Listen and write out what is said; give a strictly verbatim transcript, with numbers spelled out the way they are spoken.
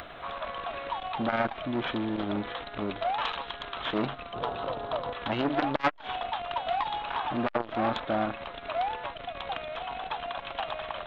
Back machines. Good. See? I hit the box and that was no start.